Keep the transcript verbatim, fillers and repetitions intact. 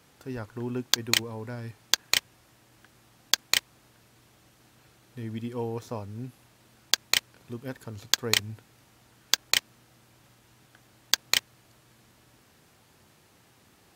ถ้าอยากรู้ลึกไปดูเอาได้ในวิดีโอสอน look at constraint